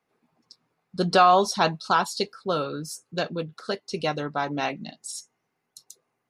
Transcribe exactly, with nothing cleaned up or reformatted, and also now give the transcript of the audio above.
The dolls had plastic clothes that would click together by magnets.